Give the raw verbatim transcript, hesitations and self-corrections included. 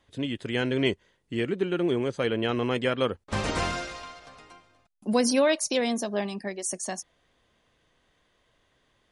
Tini yitirýändigini yerli dillerin öňe saýlanýanyny aýdýarlar. Was your experience of learning Kyrgyz successful?